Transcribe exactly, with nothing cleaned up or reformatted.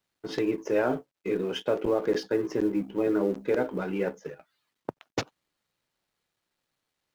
segitzea edo estatuak eskaintzen dituen aukerak baliatzea.